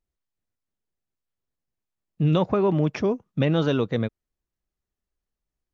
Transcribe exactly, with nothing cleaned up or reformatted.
No juego mucho, menos de lo que me